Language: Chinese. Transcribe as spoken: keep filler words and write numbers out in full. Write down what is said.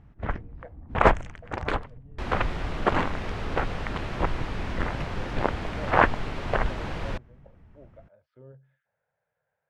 不敢，所以